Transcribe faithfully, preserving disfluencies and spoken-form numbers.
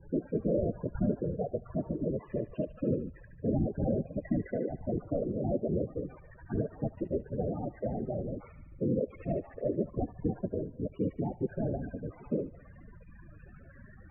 Since the day of proposing that the present Ministry of Technology will now go into the country upon calling labour measures unacceptable to the large landowners, in which case it was not possible that this might be thrown out of the scheme.